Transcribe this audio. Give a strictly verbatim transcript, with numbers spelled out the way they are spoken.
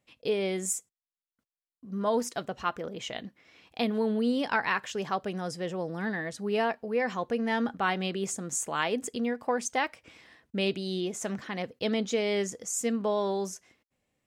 is most of the population. And when we are actually helping those visual learners, we are we are helping them by maybe some slides in your course deck, maybe some kind of images, symbols,